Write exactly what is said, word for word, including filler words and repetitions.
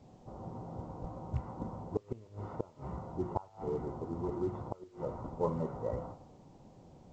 Looking in the sun, we calculated that we would reach Pariso before midday.